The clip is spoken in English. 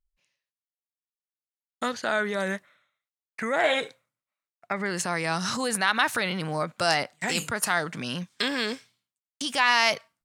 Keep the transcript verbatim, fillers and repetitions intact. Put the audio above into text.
I'm sorry, y'all. Great. I'm really sorry, y'all. Who is not my friend anymore, but hey. It perturbed me. Mm-hmm. He got